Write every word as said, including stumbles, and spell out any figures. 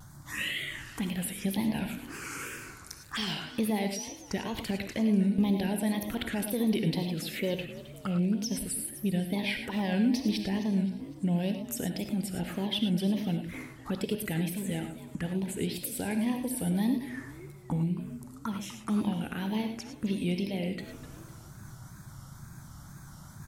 Danke, dass ich hier sein darf. Ah, ihr seid der Auftakt in mein Dasein als Podcasterin, die Interviews führt. Und es ist wieder sehr spannend, mich darin neu zu entdecken und zu erforschen, im Sinne von, heute geht es gar nicht so sehr darum, was ich zu sagen habe, sondern um euch, um eure Arbeit, wie ihr die Welt